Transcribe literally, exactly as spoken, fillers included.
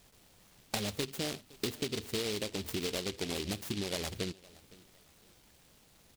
A la fecha, este trofeo era considerado como el máximo galardón